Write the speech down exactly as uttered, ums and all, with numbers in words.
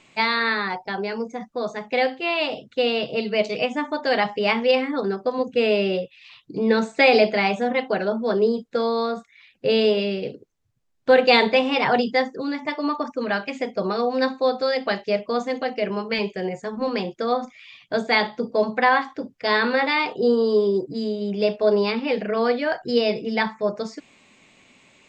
Ya cambia muchas cosas. Creo que, que el ver esas fotografías viejas a uno como que, no sé, le trae esos recuerdos bonitos, eh, porque antes era, ahorita uno está como acostumbrado a que se toma una foto de cualquier cosa en cualquier momento. En esos momentos, o sea, tú comprabas tu cámara y, y le ponías el rollo y, el- y la foto